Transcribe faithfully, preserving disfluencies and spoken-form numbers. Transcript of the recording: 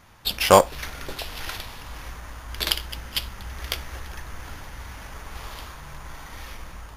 Shot.